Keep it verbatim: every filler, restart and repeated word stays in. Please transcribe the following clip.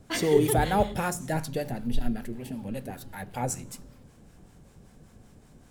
So if I now pass that joint admission and matriculation letters, I pass it.